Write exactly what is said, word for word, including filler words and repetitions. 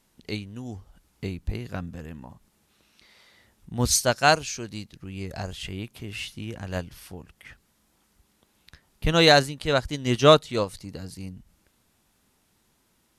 ای نوح ای پیغمبر ما مستقر شدید روی عرشه کشتی علی الفلک. کنایه از این که وقتی نجات یافتید از این